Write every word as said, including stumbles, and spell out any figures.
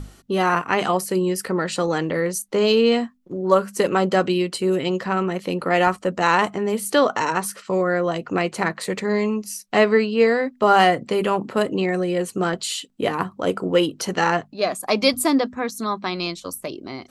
Yeah, I also use commercial lenders. They looked at my W two income, I think, right off the bat, and they still ask for like my tax returns every year, but they don't put nearly as much, yeah, like weight to that. Yes, I did send a personal financial statement.